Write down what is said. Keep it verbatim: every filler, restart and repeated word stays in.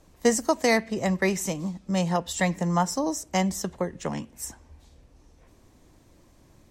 Physical therapy and bracing may help strengthen muscles and support joints.